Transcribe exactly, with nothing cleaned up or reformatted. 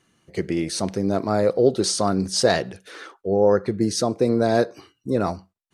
It could be something that my oldest son said, or it could be something that, you know,